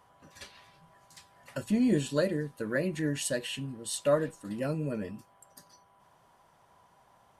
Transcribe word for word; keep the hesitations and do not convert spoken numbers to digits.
A few years later the Rangers section was started for young women.